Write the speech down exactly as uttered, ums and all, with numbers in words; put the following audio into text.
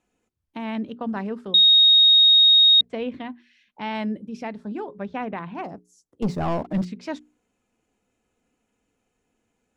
En ik kwam daar heel veel tegen. En die zeiden van, joh, wat jij daar hebt, is wel een succes.